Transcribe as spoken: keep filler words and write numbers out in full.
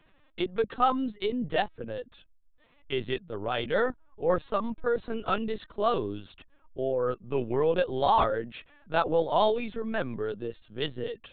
it becomes indefinite. Is it the writer, or some person undisclosed, or the world at large that will always remember this visit?